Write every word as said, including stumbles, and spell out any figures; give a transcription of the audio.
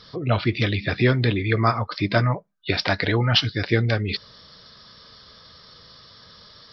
la oficialización del idioma occitano y hasta creó una asociación de amistad.